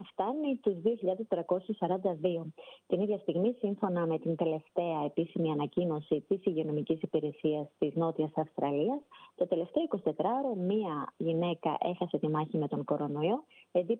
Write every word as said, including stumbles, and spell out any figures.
φτάνει τους δύο χιλιάδες τριακόσιους σαράντα δύο. Την ίδια στιγμή, σύμφωνα με την τελευταία επίσημη ανακοίνωση της Υγειονομικής Υπηρεσίας της Νότιας Αυστραλίας, το τελευταίο εικοσιτετράωρο μία γυναίκα έχασε τη μάχη με τον κορονοϊό,